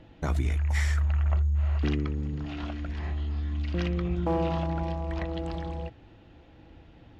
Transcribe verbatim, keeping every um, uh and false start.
na věč.